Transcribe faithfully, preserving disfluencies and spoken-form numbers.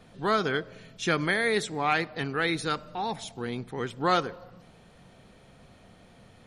brother shall marry his wife and raise up offspring for his brother.